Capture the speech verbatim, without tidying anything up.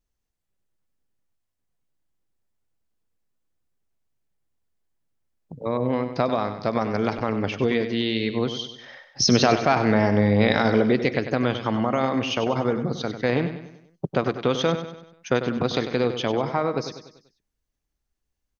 اه طبعا طبعا، اللحمة المشوية دي بص، بس مش على الفحم يعني، أغلبيتي أكلتها مش محمرة، مش شوحة بالبصل، فاهم؟ حطها في الطاسة، شوية البصل كده وتشوحها بس.